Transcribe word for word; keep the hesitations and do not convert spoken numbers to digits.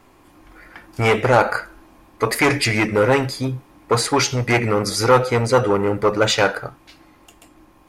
Nie brak! — potwierdził jednoręki, posłusznie biegnąc wzrokiem za dłonią Podlasiaka.